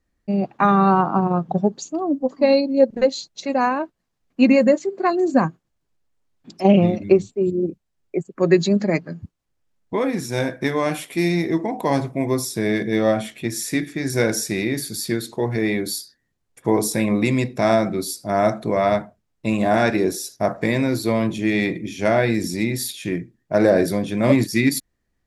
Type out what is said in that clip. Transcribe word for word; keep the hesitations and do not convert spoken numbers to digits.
é, a, a corrupção, porque iria des- tirar, iria descentralizar é, Sim. esse, esse poder de entrega. Pois é, eu acho que eu concordo com você. Eu acho que se fizesse isso, se os Correios fossem limitados a atuar em áreas apenas onde já existe, aliás, onde não existe